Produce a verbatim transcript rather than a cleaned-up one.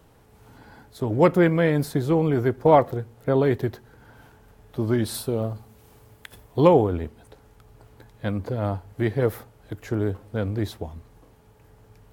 So what remains is only the part re related to this uh, lower limit. And uh, we have actually then this one.